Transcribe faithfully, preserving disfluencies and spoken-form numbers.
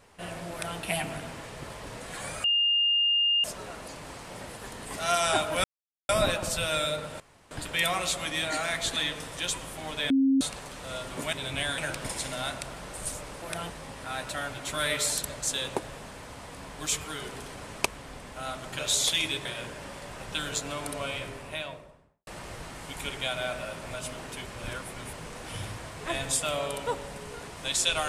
Award on camera. Uh, well, it's uh, to be honest with you, I actually just before they uh, went in an air tonight, I turned to Trace and said, "We're screwed uh, because seated. That there is no way in hell we could have got out of that unless we were too careful." And so they said our